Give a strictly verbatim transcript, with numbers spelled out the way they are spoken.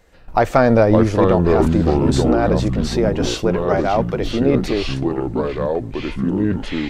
I find that I usually don't have to even loosen that. As you can see, I just slid it right out, but if you need to, slid it right out, but if you need to,